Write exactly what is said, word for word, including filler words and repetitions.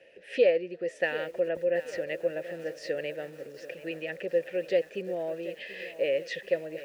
fieri di questa collaborazione con la Fondazione Ivan Bruschi, quindi anche per progetti nuovi eh, cerchiamo di